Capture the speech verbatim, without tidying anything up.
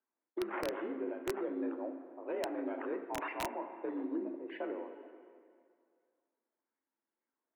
Il s'agit de la deuxième maison réaménagée en chambres féminines et chaleureuses.